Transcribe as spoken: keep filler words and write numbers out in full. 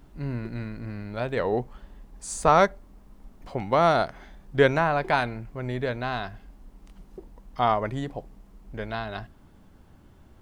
อืมอืมอืมแล้วเดี๋ยวสักผมว่าเดือนหน้าละกันวันนี้เดือนหน้าอ่าวันที่ยี่สิบหกเดือนหน้านะ